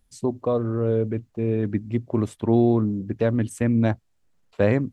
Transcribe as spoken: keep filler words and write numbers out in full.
سكر، بت بتجيب كوليسترول، بتعمل سمنة، فاهم؟